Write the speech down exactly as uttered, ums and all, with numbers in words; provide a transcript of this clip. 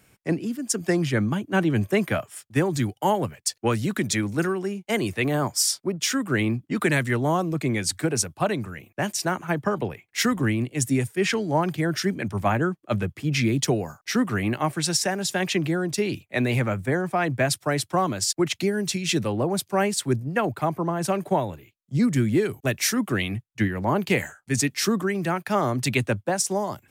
and even some things you might not even think of. They'll do all of it, while you can do literally anything else. With TruGreen, you can have your lawn looking as good as a putting green. That's not hyperbole. TruGreen is the official lawn care treatment provider of the P G A Tour. TruGreen offers a satisfaction guarantee, and they have a verified best price promise, which guarantees you the lowest price with no compromise on quality. You do you. Let TruGreen do your lawn care. Visit True Green dot com to get the best lawn.